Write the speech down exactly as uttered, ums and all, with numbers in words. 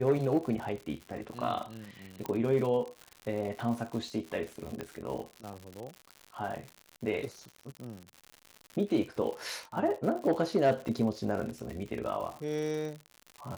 病院の奥に入っていったりとか、うんうんうん、でこういろいろ、えー、探索していったりするんですけど、なるほど、はい、で、うん、見ていくとあれなんかおかしいなって気持ちになるんですよね、見てる側は。へー、はい、